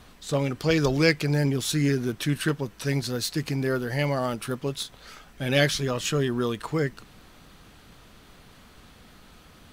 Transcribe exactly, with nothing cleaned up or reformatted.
So I'm going to play the lick, and then you'll see the two triplet things that I stick in there. They're hammer-on triplets. And actually, I'll show you really quick.